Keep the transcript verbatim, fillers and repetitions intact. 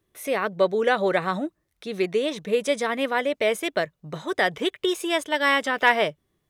से आग बबूला हो रहा हूँ कि विदेश भेजे जाने वाले पैसे पर बहुत अधिक टी सी एस लगाया जाता है।